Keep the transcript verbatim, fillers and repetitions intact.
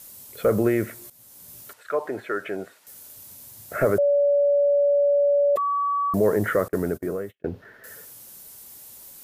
So I believe sculpting surgeons have a more intraocular manipulation.